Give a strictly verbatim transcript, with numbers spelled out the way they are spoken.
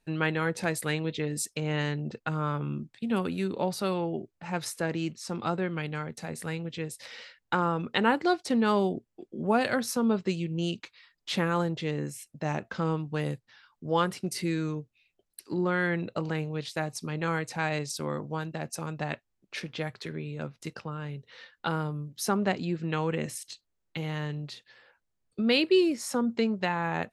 minoritized languages. And, um, you know, you also have studied some other minoritized languages. Um, and I'd love to know, what are some of the unique challenges that come with wanting to learn a language that's minoritized, or one that's on that trajectory of decline? Um, some that you've noticed, and maybe something that